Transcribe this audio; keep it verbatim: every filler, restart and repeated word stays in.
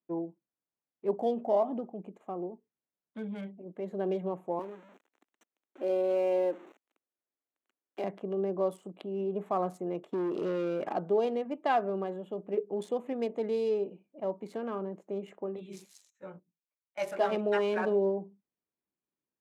Eu eu concordo com o que tu falou, Uhum. eu penso da mesma forma. Eh é aquele negócio que ele fala assim, né, que, eh, a dor é inevitável, mas o sofri o sofrimento ele é opcional, né, tu tem a escolha de Isso. É, ficar remoendo